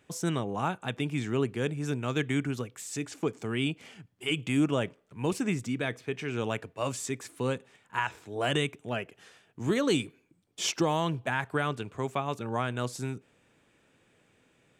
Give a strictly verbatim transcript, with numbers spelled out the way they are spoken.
Wilson a lot. I think he's really good. He's another dude who's like six foot three, big dude. Like most of these D-backs pitchers are like above six foot, athletic, like really strong backgrounds and profiles. And Ryan Nelson